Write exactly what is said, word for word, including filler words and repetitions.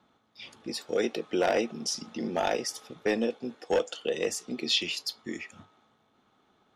Bis heute bleiben sie die meistverwendeten Porträts in Geschichtsbüchern.